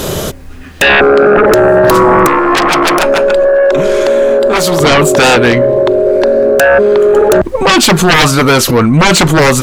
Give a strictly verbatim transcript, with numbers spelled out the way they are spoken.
This was outstanding. Much applause to this one. Much applause.